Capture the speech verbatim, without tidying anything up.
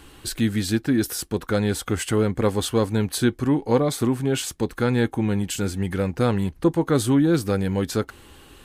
wizyty jest spotkanie z Kościołem Prawosławnym Cypru oraz również spotkanie ekumeniczne z migrantami. To pokazuje, zdaniem ojca